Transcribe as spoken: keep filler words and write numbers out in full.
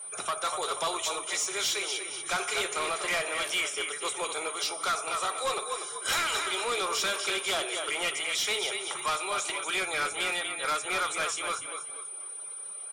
от дохода, полученного при совершении конкретного нотариального действия, предусмотренного вышеуказанным законом, напрямую нарушают коллегиальность принятия решения, возможность регулирования размеров, размеров вносимых